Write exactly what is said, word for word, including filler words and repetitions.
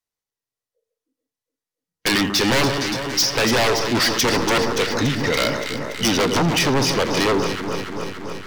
Лейтенант стоял у штурборта клипера и задумчиво смотрел